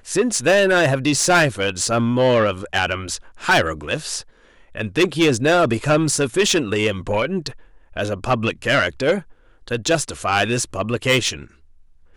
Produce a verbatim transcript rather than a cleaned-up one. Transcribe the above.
Since then I have deciphered some more of Adam's hieroglyphs, and think he has now become sufficiently important as a public character to justify this publication.